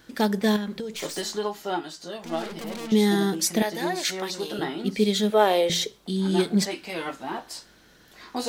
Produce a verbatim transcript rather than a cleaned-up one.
Когда дочь страдаешь по ней и переживаешь, и не